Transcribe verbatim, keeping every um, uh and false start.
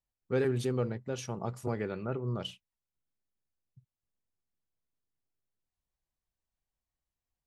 Verebileceğim örnekler şu an aklıma gelenler bunlar.